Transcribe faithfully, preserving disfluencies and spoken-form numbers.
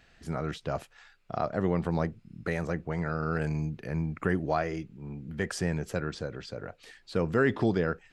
and other stuff. Uh, everyone from like bands like Winger and and Great White and Vixen, et cetera, et cetera, et cetera. So very cool there.